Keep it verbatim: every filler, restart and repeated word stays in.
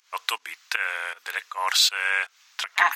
otto bit delle corse tra